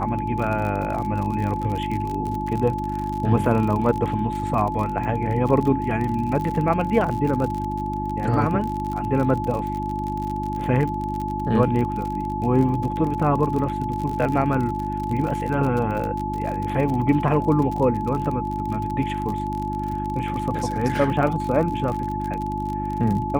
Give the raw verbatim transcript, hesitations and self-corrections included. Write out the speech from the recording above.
عمال اجي بقى عمال اقول يا رب بشيله وكده. ومثلا لو ماده في النص صعبه ولا حاجه، هي برضو يعني ماده المعمل دي عندنا ماده، يعني اه المعمل عندنا ماده اصلا، فاهم؟ اللي هو مم. النيوكلير دي، والدكتور بتاعها برضو نفس الدكتور بتاع المعمل، بيجيب اسئله يعني فاهم، وبيجيب امتحان كله مقالي، لو انت ما ما بتديكش فرصه، مش فرصه تفكر، ايوه انت مش عارف السؤال مش هتعرف تكتب حاجه. مم.